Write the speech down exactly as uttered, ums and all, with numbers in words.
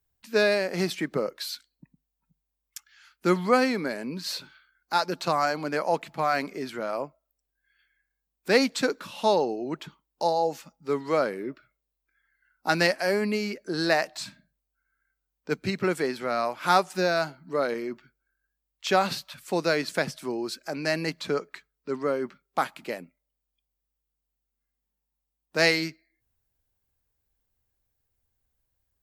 the history books. The Romans, at the time when they were occupying Israel, they took hold of the robe and they only let the people of Israel have the robe just for those festivals, and then they took the robe back again. They